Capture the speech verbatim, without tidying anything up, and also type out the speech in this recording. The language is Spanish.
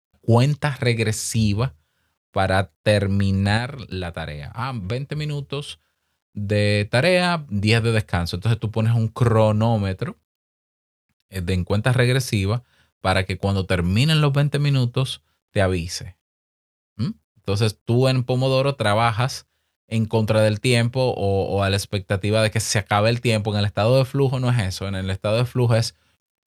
cuenta regresiva para terminar la tarea. Ah, veinte minutos de tarea, diez de descanso. Entonces tú pones un cronómetro de en cuenta regresiva para que cuando terminen los veinte minutos te avise. ¿Mm? Entonces tú en Pomodoro trabajas en contra del tiempo o, o a la expectativa de que se acabe el tiempo. En el estado de flujo no es eso. En el estado de flujo es